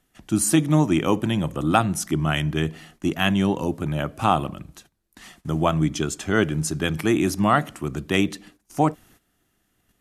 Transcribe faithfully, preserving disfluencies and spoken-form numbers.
to signal the opening of the Landsgemeinde, the annual open-air parliament. The one we just heard, incidentally, is marked with the date four.